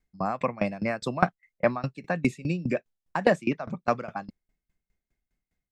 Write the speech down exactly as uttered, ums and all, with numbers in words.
sama permainannya. Cuma emang kita di sini nggak ada sih tabrak-tabrakannya.